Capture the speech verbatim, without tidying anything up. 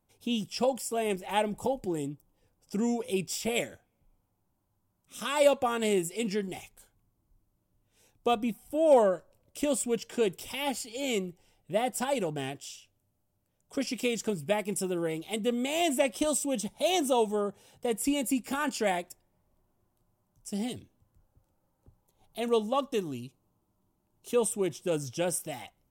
He chokeslams Adam Copeland through a chair, high up on his injured neck. But before Killswitch could cash in that title match, Christian Cage comes back into the ring and demands that Killswitch hands over that T N T contract to him. And reluctantly, Killswitch does just that.